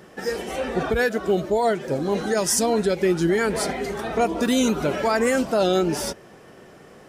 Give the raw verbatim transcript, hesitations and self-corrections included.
O prédio comporta uma ampliação de atendimentos para trinta, quarenta anos.